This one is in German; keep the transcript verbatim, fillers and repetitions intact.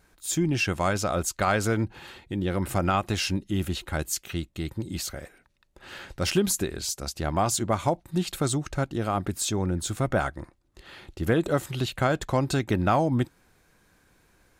zynischerweise als Geiseln in ihrem fanatischen Ewigkeitskrieg gegen Israel. Das Schlimmste ist, dass die Hamas überhaupt nicht versucht hat, ihre Ambitionen zu verbergen. Die Weltöffentlichkeit konnte genau mit